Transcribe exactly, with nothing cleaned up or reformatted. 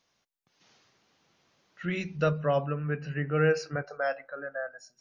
Treat the problem with rigorous mathematical analysis.